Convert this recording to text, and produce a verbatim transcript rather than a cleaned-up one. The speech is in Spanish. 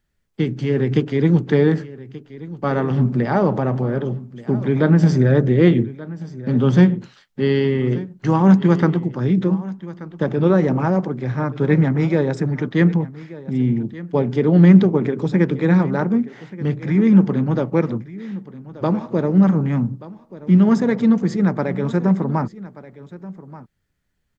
¿Qué quiere, qué quieren ustedes para los empleados, para poder suplir las necesidades de ellos? Entonces, eh, yo ahora estoy bastante ocupadito, te atiendo la llamada porque ajá, tú eres mi amiga de hace mucho tiempo y cualquier momento, cualquier cosa que tú quieras hablarme, me escribes y nos ponemos de acuerdo. Vamos a para una reunión y no va a ser aquí en la oficina para que no sea tan formal.